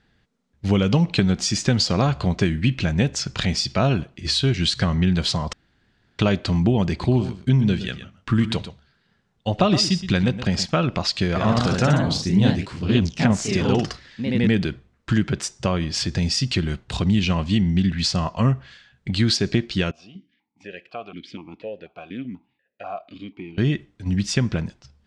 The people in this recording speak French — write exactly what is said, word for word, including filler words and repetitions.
Voilà donc que notre système solaire comptait huit planètes principales, et ce jusqu'en mille neuf cent trente. Clyde Tombaugh en découvre une neuvième, Pluton. On parle ici de planète principale parce qu'entre-temps, on s'est mis à découvrir une quantité d'autres, mais de plus petite taille. C'est ainsi que le premier janvier mille huit cent un, Giuseppe Piazzi, directeur de l'Observatoire de Palerme, a repéré une huitième planète.